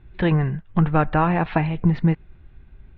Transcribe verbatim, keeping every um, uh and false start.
dringen und war daher verhältnismäßig